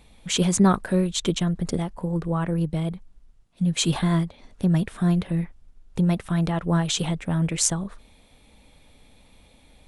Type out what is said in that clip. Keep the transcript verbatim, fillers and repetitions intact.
If she has not courage to jump into that cold, watery bed, and if she had, they might find her. They might find out why she had drowned herself.